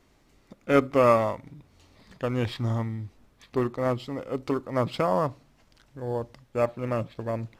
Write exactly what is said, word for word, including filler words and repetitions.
это, конечно, только, нач... только начало. Вот, я понимаю, что вам